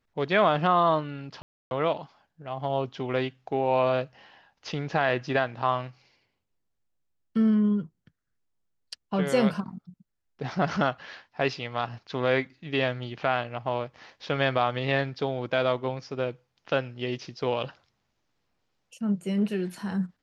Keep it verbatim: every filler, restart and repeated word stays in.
我今天晚上炒牛肉，然后煮了一锅青菜鸡蛋汤。嗯，好健这 康。还行吧，煮了一点米饭，然后顺便把明天中午带到公司的份也一起做了。像减脂餐。